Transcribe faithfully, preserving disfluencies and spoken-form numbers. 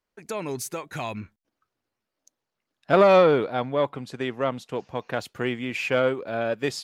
mcdonalds dot com. Hello and welcome to the Rams Talk podcast preview show. Uh, this